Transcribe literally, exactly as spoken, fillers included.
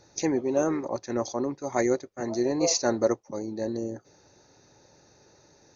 که میبینم آتنا خانم تو حیاط پنجره نیستن برای پاییدن